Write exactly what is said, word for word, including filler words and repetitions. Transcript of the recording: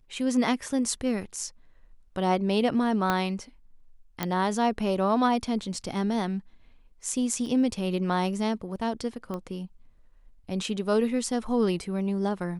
She was in excellent spirits, but I had made up my mind, and as I paid all my attentions to M M, Cece imitated my example without difficulty, and she devoted herself wholly to her new lover.